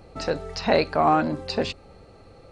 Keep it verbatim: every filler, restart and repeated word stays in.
to take on to